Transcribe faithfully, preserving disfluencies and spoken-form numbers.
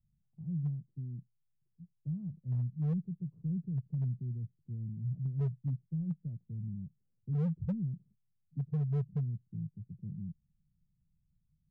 I want to stop and look at the crocus coming through this spring and, have, and be starstruck for a minute. Well, you can't because you can't experience disappointment.